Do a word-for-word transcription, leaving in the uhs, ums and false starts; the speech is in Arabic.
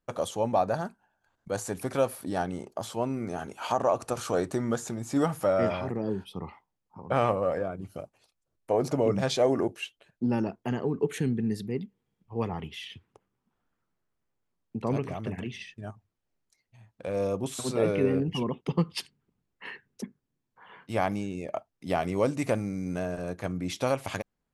لك أسوان بعدها. بس الفكرة في يعني أسوان يعني حر أكتر شويتين بس من سيوة ف هي حر قوي بصراحه. اه يعني ف... فقلت ما أقولهاش أول أوبشن. لا لا، انا اول اوبشن بالنسبه لي هو العريش. انت طب عمرك يا عم رحت أنت العريش؟ يعني. آه انا بص متاكد ان آه انت ما مش رحتهاش. يعني يعني والدي كان آه كان بيشتغل في حاجات